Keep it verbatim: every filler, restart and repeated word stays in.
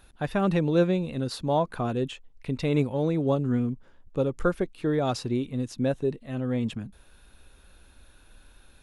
I found him living in a small cottage containing only one room, but a perfect curiosity in its method and arrangement.